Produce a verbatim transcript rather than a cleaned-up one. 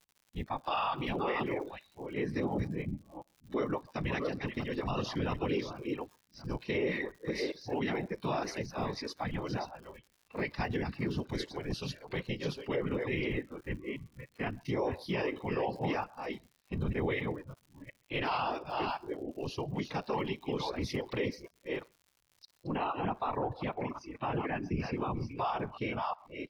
Mi papá, mi abuelo, es de un pueblo también aquí antioqueño llamado Ciudad Bolívar, sino que pues, obviamente toda esa influencia española recayó incluso pues por esos pequeños pueblos de, de, de Antioquia, de Colombia, ahí, en donde bueno, era uh, son muy católicos, hay siempre eh, una, una parroquia principal grandísima, un parque, eh,